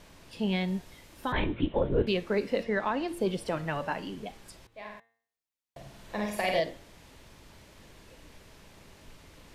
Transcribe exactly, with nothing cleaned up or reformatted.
can find people who would be a great fit for your audience. They just don't know about you yet. Yeah, I'm excited.